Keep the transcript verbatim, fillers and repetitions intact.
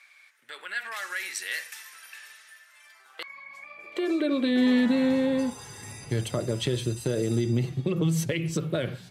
But whenever I raise it... You're a twat, go cheers for the thirty and leave me love sakes alone.